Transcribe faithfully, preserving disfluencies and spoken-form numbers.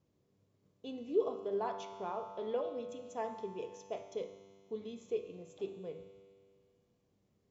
in view of the large crowd a long waiting time can be expected police said in a statement